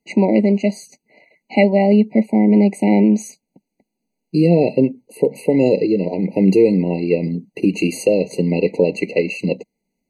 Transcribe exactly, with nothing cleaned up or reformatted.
more than just how well you perform in exams. Yeah, and for, from a, you know, I'm I'm doing my um, P G Cert in medical education at